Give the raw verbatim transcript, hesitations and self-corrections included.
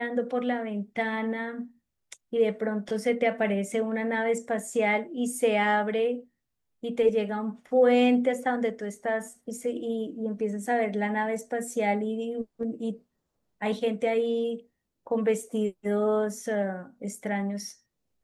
mirando por la ventana y de pronto se te aparece una nave espacial y se abre y te llega un puente hasta donde tú estás y, se, y, y empiezas a ver la nave espacial y, y hay gente ahí con vestidos uh, extraños.